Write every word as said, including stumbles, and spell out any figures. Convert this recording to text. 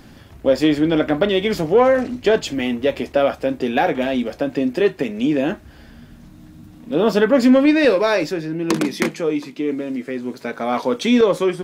Voy a seguir subiendo la campaña de Gears of War Judgment, ya que está bastante larga y bastante entretenida. Nos vemos en el próximo video. Bye, soy seis mil dieciocho y si quieren ver mi Facebook está acá abajo. Chido, soy